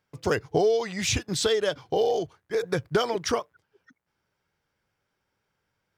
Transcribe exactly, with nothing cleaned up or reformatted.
Trade. Oh, you shouldn't say that. Oh, Donald Trump.